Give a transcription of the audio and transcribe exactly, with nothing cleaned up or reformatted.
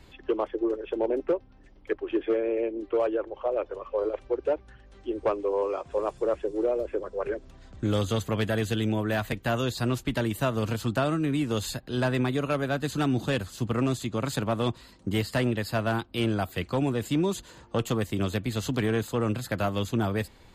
sitio más seguro en ese momento, que pusiesen toallas mojadas debajo de las puertas y en cuando la zona fuera segura las evacuarían. Los dos propietarios del inmueble afectado están hospitalizados, resultaron heridos. La de mayor gravedad es una mujer, su pronóstico reservado y está ingresada en la F E. Como decimos, ocho vecinos de pisos superiores fueron rescatados una vez